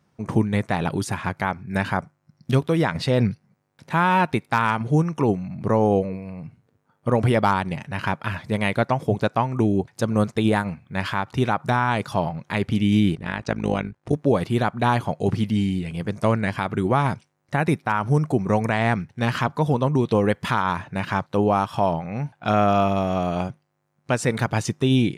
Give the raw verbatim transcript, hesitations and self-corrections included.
ลงทุนในแต่ละอุตสาหกรรมนะครับยกตัวอย่างเช่นถ้าติดตามหุ้นกลุ่มโรงโรงพยาบาลเนี่ยนะครับอ่ะยังไงก็ต้องคงจะต้องดูจำนวนเตียงนะครับที่รับได้ของ ไอ พี ดี นะจำนวนผู้ป่วยที่รับได้ของ โอ พี ดี อย่างเงี้ยเป็นต้นนะครับหรือว่าถ้าติดตามหุ้นกลุ่มโรงแรมนะครับก็คงต้องดูตัว RevPAR นะครับตัวของเอ่อเปอร์เซ็นต์ capacity